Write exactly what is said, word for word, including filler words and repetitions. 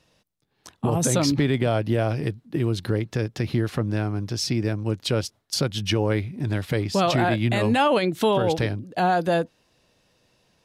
Well, awesome. Thanks be to God. Yeah, it, it was great to to hear from them and to see them with just such joy in their face. Well, Judy, uh, you know, and knowing full firsthand uh, that